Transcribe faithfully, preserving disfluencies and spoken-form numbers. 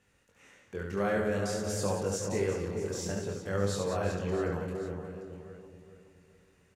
Their dryer vents assault us daily with the scent of aerosolized urine.